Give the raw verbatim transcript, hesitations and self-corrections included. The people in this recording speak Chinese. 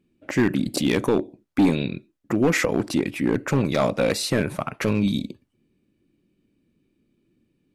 治理结构，并着手解决重要的宪法争议。